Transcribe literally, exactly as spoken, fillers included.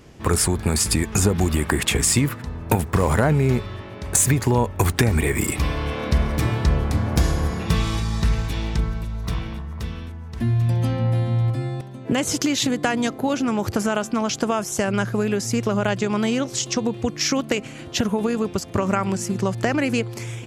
присутності за будь-яких часів в програмі «Світло в темряві». Найсвітліше вітання кожному, хто зараз налаштувався на хвилю світлого радіо Монеїл, щоб почути черговий випуск програми «Світло в темряві».